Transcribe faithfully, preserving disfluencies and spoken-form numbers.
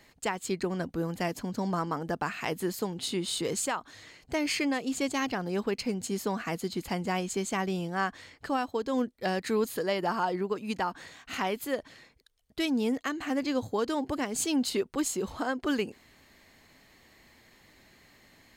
假期中呢，不用再匆匆忙忙的把孩子送去学校。但是呢，一些家长呢又会趁机送孩子去参加一些夏令营啊、课外活动，呃，诸如此类的哈。如果遇到孩子对您安排的这个活动不感兴趣、不喜欢、不领